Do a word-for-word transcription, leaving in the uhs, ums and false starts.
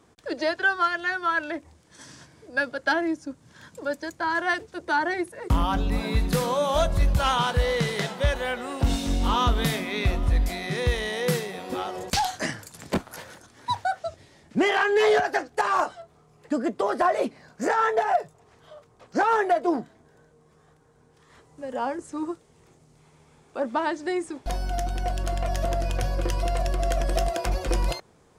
तू जितना मारना है मार ले, मैं बता रही हूँ बच्चा तारा है तो तारा ही से आली जो चितारे बेरनु आवे जगे मारो। मेरा नहीं हो सकता क्योंकि तू साली रांड है, रांड है तू। मैं रांड सू पर बाज नहीं सू।